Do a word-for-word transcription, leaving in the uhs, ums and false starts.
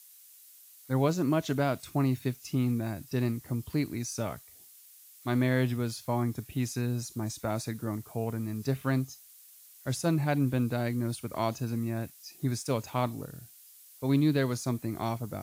There wasn't much about twenty fifteen that didn't completely suck. My marriage was falling to pieces, my spouse had grown cold and indifferent, our son hadn't been diagnosed with autism yet, he was still a toddler, but we knew there was something off about